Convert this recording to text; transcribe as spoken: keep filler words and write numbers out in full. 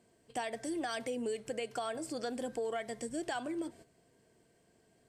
தடுத்து நாட்டை மீட்பதற்கான சுதந்திர போராட்டத்துக்கு தமிழ் மக்கள்